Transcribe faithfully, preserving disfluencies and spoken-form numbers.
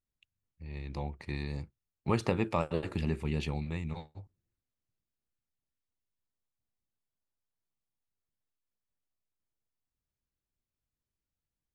Et donc, euh, ouais, je t'avais parlé que j'allais voyager en mai, non?